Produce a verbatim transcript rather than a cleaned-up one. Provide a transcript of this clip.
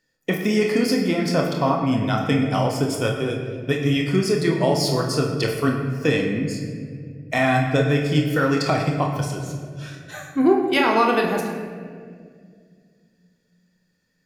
If the Yakuza games have taught me nothing else, it's that the, the, the Yakuza do all sorts of different things, and that they keep fairly tidy offices. Mm-hmm. Yeah, a lot of it has to